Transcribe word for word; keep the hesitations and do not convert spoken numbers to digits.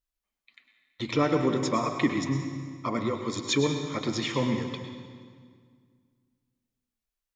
Die Klage wurde zwar abgewiesen, aber die Opposition hatte sich formiert.